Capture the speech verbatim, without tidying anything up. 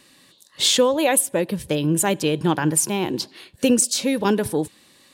Surely I spoke of things I did not understand, things too wonderful